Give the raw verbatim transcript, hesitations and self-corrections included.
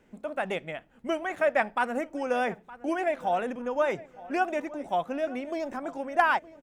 ตั้งแต่เด็กเนี่ยมึงไม่เคยแบ่งปันอะไรให้กูเลยกูไม่เคยขออะไรเลยมึงนะเว้ยเรื่องเดียวที่กูขอคือเรื่องนี้มึงยังทำให้กูไม่ได้